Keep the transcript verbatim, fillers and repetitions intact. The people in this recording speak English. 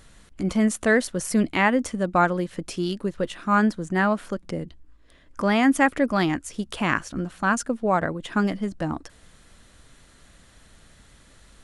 Intense thirst was soon added to the bodily fatigue with which Hans was now afflicted. Glance after glance he cast on the flask of water which hung at his belt.